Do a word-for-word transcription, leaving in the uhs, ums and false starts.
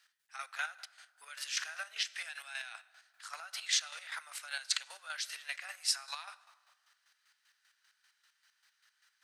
هاوکات وەرزشکارانیش پێیان وایە خەڵاتی شاوەی حەمەفەرەج کە بۆ باشترینەکانی ساڵە